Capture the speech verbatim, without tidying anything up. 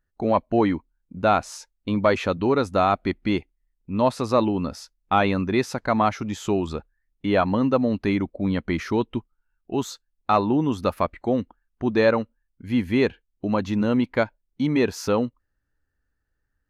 com apoio das embaixadoras da A P P, nossas alunas, a Andressa Camacho de Souza e Amanda Monteiro Cunha Peixoto, os alunos da Fapcom puderam viver uma dinâmica imersão